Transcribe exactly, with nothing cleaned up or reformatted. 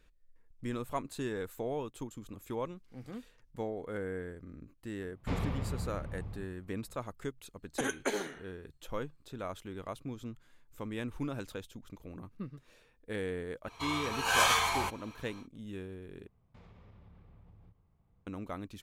Vi er nået frem til foråret to tusind og fjorten, mm-hmm. hvor øh, det pludselig viser sig, at øh, Venstre har købt og betalt øh, tøj til Lars Løkke Rasmussen for mere end et hundrede og halvtreds tusind kroner. Mm-hmm. Øh, og det er lidt svært at forstå rundt omkring i... Øh, nogle gange